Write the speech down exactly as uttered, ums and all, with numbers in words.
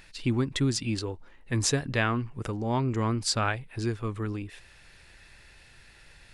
He went to his easel and sat down with a long-drawn sigh as if of relief.